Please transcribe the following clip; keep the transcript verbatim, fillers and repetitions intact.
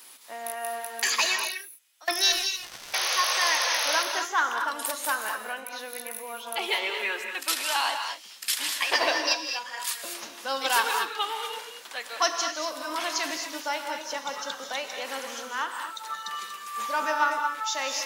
Eee... Oni... Bo tam te same, tam te same brońki, żeby nie było, że... Ej, ja nie umiem z tego grać. A ja nie trochę. Dobra. Chodźcie tu, wy możecie być tutaj, chodźcie, chodźcie tutaj, jedna drużyna. Zrobię wam przejście.